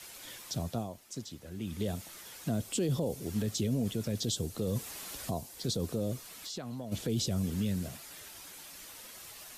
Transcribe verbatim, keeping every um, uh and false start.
找到自己的力量。那最后我们的节目就在这首歌，好，这首歌《向梦飞翔》里面呢，